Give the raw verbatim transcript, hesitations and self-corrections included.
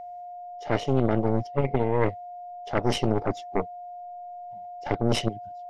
자신이 만드는 세계에 자부심을 가지고 자긍심을 가지고